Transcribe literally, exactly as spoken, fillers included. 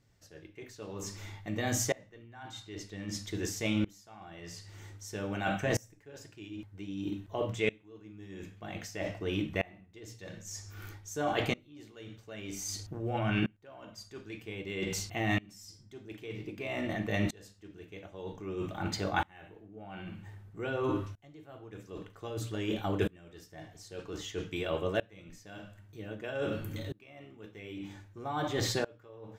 thirty pixels, and then I set the nudge distance to the same size. So when I press the cursor key, the object will be moved by exactly that distance. So I can easily place one dot, duplicate it, and duplicate it again, and then just duplicate a whole group until I have one row. And if I would have looked closely, I would have noticed that the circles should be overlapping. So here I go again with a larger circle,